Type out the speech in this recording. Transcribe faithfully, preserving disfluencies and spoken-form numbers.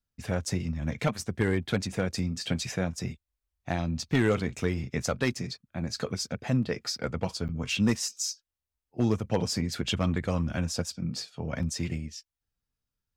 thirteen, and it covers the period twenty thirteen to twenty thirty. And periodically it's updated, and it's got this appendix at the bottom which lists all of the policies which have undergone an assessment for N C Ds.